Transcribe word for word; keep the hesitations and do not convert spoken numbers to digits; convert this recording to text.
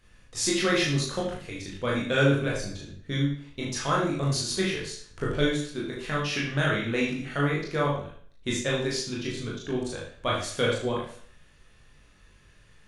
The situation was complicated by the Earl of Blessington, who, entirely unsuspicious, proposed that the Count should marry Lady Harriet Gardiner, his eldest legitimate daughter by his first wife.